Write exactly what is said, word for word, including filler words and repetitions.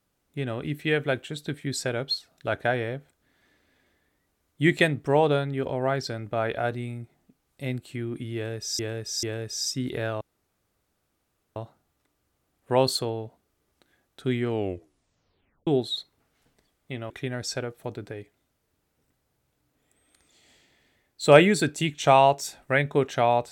you know, if you have like just a few setups like I have, you can broaden your horizon by adding N Q, E S, E S, E S, C L, Russell to your tools, you know, cleaner setup for the day. So I use a tick chart, Renko chart,